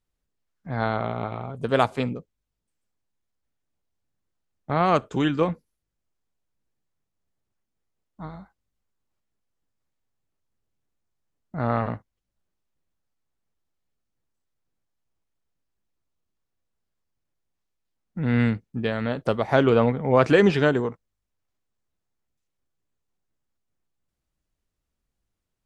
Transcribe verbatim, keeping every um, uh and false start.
آه ده بيلعب فين ده؟ اه الطويل ده. اه, آه. امم ده ما- طب حلو ده، ممكن وهتلاقيه مش غالي برضه.